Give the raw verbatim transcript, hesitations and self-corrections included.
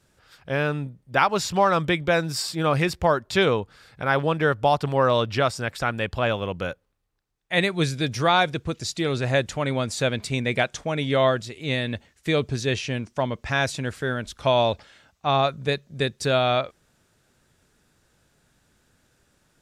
And that was smart on Big Ben's, you know, his part too. And I wonder if Baltimore will adjust next time they play a little bit. And it was the drive that put the Steelers ahead twenty-one seventeen. They got twenty yards in field position from a pass interference call uh, that that uh,